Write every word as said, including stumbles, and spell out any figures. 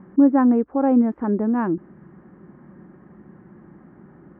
मोजाङै फरायनो सानदों आं।